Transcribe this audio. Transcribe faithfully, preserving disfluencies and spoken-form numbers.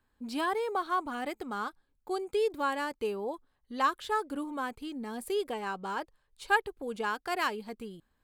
જ્યારે મહાભારતમાં કુંતી દ્વારા તેઓ લાક્ષાગૃહમાંથી નાસી ગયા બાદ છઠ પૂજા કરાઈ હતી.